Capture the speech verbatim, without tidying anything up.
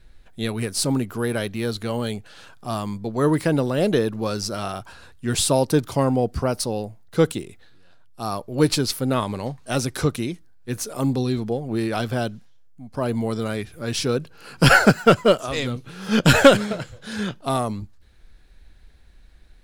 You know, we had so many great ideas going, um, but where we kind of landed was uh, your salted caramel pretzel cookie, uh, which is phenomenal as a cookie. It's unbelievable. We I've had probably more than I, I should. Same. um,